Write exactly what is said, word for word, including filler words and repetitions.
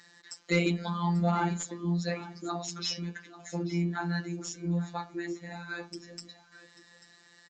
Der Innenraum war einzelloser innen ausgeschmückt, von denen allerdings nur Fragmente erhalten sind.